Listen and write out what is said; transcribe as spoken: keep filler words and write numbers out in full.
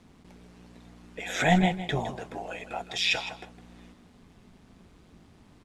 A friend had told the boy about the shop.